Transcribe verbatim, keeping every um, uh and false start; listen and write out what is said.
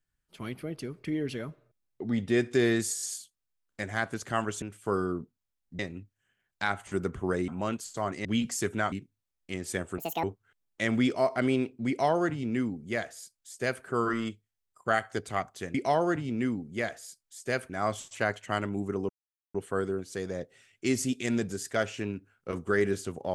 twenty twenty-two, two years ago. We did this and had this conversation for in after the parade, months on weeks, if not in San Francisco. And we, I mean, we already knew, yes, Steph Curry cracked the top ten. We already knew, yes, Steph. Now Shaq's trying to move it a little, little further and say that, is he in the discussion of greatest of all